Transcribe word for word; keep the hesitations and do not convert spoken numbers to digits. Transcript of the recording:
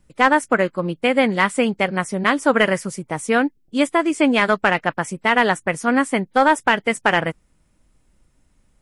publicadas por el Comité de Enlace Internacional sobre Resucitación, y está diseñado para capacitar a las personas en todas partes para resucitar.